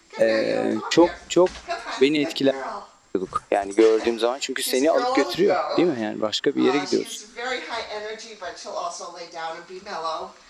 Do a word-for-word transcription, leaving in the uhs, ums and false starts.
Ee, çok çok beni etkiliyorduk. Yani gördüğüm zaman, çünkü seni alıp götürüyor değil mi? Yani başka bir yere gidiyorsun.